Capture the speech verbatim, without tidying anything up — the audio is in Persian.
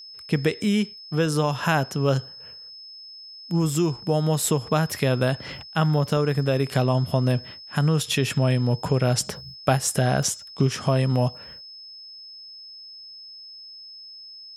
که به این وضاحت و وضوح با ما صحبت کرده، اما طوری که در این کلام خوندیم هنوز چشمای ما کور است، بسته است، گوشهای ما